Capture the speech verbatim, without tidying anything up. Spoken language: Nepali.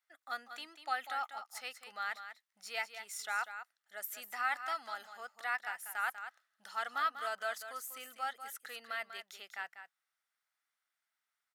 अन्तिम पल्ट अक्षय कुमार, ज्याकी श्रॉफ र सिद्धार्थ मल्होत्राका साथ धर्मा ब्रदर्सको सिल्भर स्क्रिनमा देखिएका